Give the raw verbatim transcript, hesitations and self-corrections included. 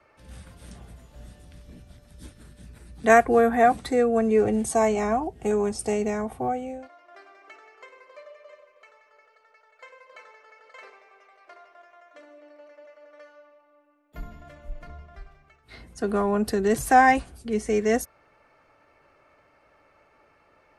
That will help too when you're inside out. It will stay down for you. So go on to this side. You see this?